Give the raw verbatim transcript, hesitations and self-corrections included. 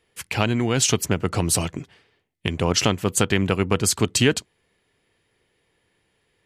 keinen U S-Schutz mehr bekommen sollten. In Deutschland wird seitdem darüber diskutiert